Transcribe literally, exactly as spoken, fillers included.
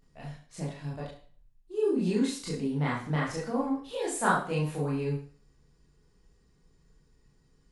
said Herbert. "You used to be mathematical. Here's something for you."